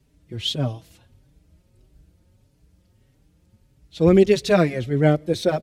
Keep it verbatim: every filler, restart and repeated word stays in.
yourself. So let me just tell you as we wrap this up,